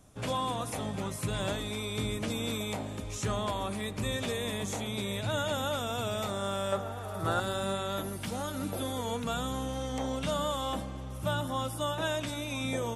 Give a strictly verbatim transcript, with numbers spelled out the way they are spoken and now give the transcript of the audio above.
عباس و حسینی شاه دل شیعه من كنت مولا فهذا علی